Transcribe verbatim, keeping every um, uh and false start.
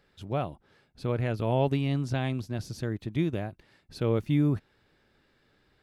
as well. So it has all the enzymes necessary to do that. So if you